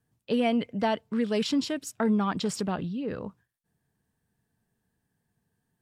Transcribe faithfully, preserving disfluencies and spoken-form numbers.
and that relationships are not just about you.